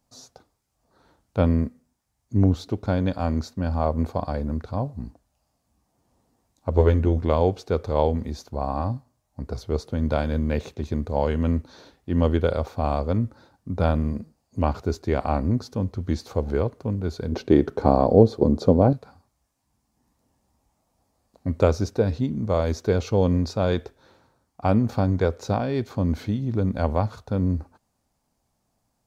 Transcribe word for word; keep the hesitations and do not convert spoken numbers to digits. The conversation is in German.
dann musst du keine Angst mehr haben vor einem Traum. Aber wenn du glaubst, der Traum ist wahr, und das wirst du in deinen nächtlichen Träumen immer wieder erfahren, dann macht es dir Angst und du bist verwirrt und es entsteht Chaos und so weiter. Und das ist der Hinweis, der schon seit Anfang der Zeit von vielen Erwachten